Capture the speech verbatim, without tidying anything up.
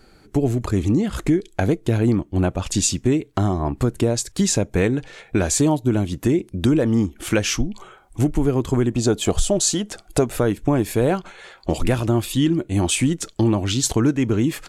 pour vous prévenir que, avec Karim, on a participé à un podcast qui s'appelle « La séance de l'invité de l'ami Flashou ». Vous pouvez retrouver l'épisode sur son site, top five point f r. On regarde un film et ensuite on enregistre le débrief